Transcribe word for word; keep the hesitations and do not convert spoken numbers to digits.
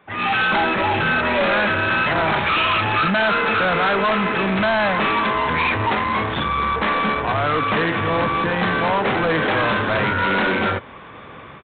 Master, I want to mash. I'll take your chains off later, lady.